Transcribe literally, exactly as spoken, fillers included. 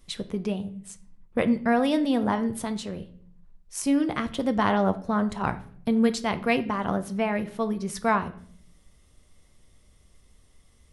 with the Danes, written early in the eleventh century, soon after the Battle of Clontarf, in which that great battle is very fully described.